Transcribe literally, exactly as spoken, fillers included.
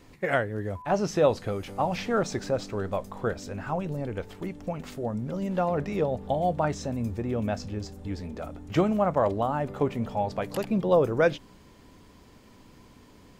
All right, here we go. As a sales coach, I'll share a success story about Chris and how he landed a three point four million dollar deal all by sending video messages using Dubb. Join one of our live coaching calls by clicking below to register.